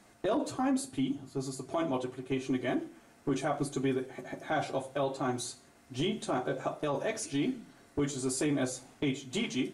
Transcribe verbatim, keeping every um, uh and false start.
L times P, so this is the point multiplication again, which happens to be the hash of L times G, uh, L X G, which is the same as H D G.